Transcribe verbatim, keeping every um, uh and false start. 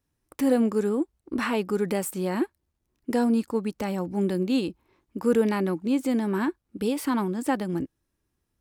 धोरोमगुरु भाई गुरदासजीआ गावनि कबितायाव बुंदों दि गुरु नानकनि जोनोमा बे सानावनो जादोंमोन।